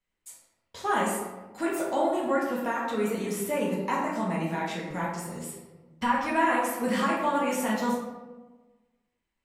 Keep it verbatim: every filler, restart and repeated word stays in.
Plus, Quince only works with factories that use safe, ethical manufacturing practices. Pack your bags with high-quality essentials